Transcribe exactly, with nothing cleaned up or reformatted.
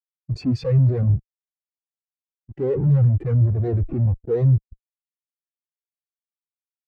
and see signs of him getting there in terms of the way the team were playing.